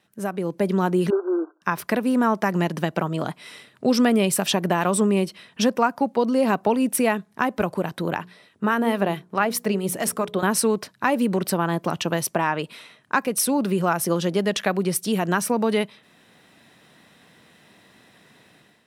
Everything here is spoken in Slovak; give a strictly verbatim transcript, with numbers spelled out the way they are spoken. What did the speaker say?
Zabil päť mladých ľudí a v krvi mal takmer dve promile. Už menej sa však dá rozumieť, že tlaku podlieha polícia aj prokuratúra. Manévre, livestreamy z eskortu na súd, aj vyburcované tlačové správy. A keď súd vyhlásil, že dedečka bude stíhať na slobode,